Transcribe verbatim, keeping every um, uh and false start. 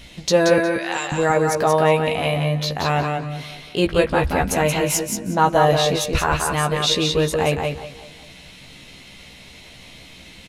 Doe, um, where I was going, and um, Edward, my fiance, his mother, she's passed now, but she was a